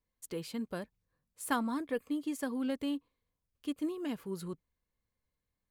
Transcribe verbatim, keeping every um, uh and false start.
Station پر سامان رکھنے کی سہولتیں کتنی محفوظ ہوتیں؟